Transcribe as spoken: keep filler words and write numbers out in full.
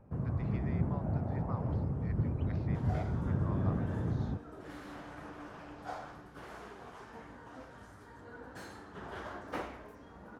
Dydy hi ddim ond yn dydd Mawrth, heb yw'n gallu digwydd o ddangos.